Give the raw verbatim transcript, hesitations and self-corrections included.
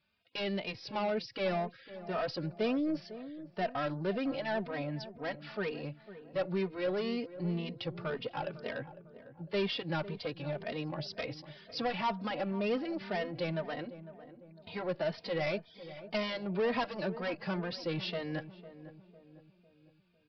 In a smaller scale, there are some things that are living in our brains rent-free that we really need to purge out of there. They should not be taking up any more space. So I have my amazing friend Dana Lynn here with us today, and we're having a great conversation